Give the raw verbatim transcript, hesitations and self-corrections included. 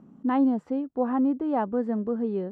नायनोसै बहानि दैया बोजों बोहैयो।